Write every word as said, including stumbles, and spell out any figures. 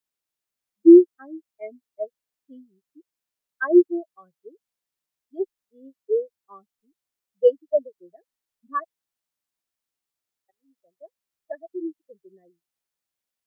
డిఐఎంఎస్సిఇసి, IORA, ఎస్ఈఏఆర్సి వేదికలు కూడా భారతదేశంతో సహకరించుకుంటున్నాయి.